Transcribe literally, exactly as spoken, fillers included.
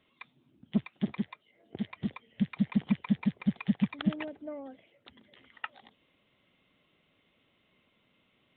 Вот ноль.